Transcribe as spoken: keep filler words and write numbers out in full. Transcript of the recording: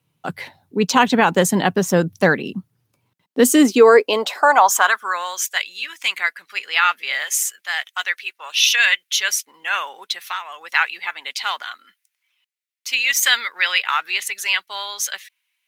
Look, we talked about this in episode thirty. This is your internal set of rules that you think are completely obvious that other people should just know to follow without you having to tell them. To use some really obvious examples,